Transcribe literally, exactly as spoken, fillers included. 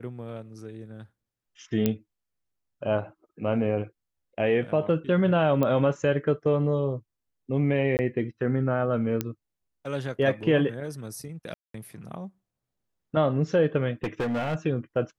humanos aí, né? Sim, é, maneiro. Aí É uma falta pira. terminar, é uma, é uma série que eu tô no, no meio aí, tem que terminar ela mesmo. Ela já E acabou aquele. mesmo, assim? Ela tem final? Não, não sei também, tem que terminar assim, o que tá